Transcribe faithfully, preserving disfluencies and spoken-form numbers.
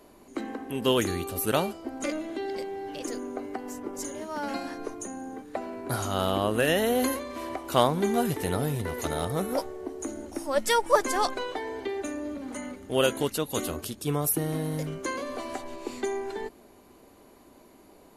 どういういたずら？え、えっと、そ、それは。あれ？考えてないのかな？こ、こちょこちょ。俺こちょこちょ聞きません。